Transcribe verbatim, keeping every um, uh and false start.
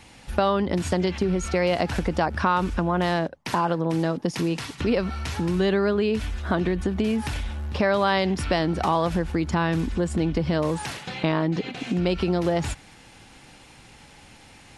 phone and send it to hysteria at crooked dot com. I want to add a little note this week. We have literally hundreds of these. Caroline spends all of her free time listening to Hills and making a list